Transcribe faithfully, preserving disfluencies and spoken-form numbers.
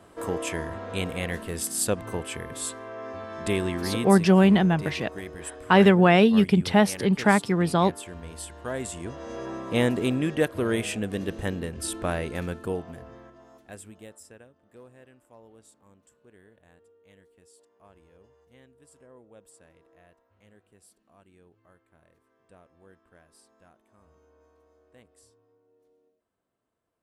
culture in anarchist subcultures. Daily reads or join a membership. Either way, you can test and track your results. The answer may surprise you. And a new Declaration of Independence by Emma Goldman. As we get set up, go ahead and follow us on Twitter at Anarchist Audio and visit our website at anarchist audio archive dot wordpress dot com. Thanks.